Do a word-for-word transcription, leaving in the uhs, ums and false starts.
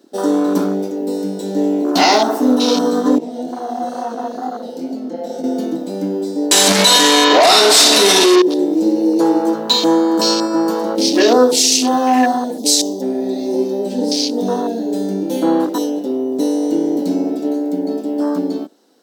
Still shines strangest light.